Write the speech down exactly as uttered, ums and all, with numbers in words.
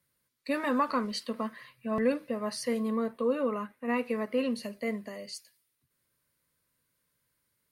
Kümme magamistuba ja olümpiabasseini mõõtu ujula räägivad ilmselt enda eest.